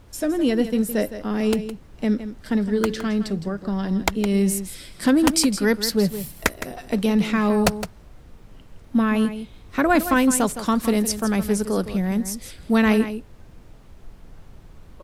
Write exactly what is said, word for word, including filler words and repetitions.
Some of the other things that I am kind of really trying to work on is coming to grips with, uh, again, how my, how do I find self-confidence for my physical appearance when I